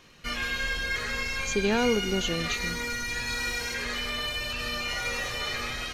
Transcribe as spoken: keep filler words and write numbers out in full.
сериалы для женщин.